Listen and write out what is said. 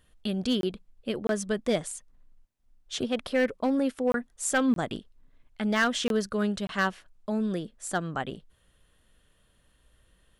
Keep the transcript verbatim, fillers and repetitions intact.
Indeed, it was but this. She had cared only for somebody, and now she was going to have only somebody.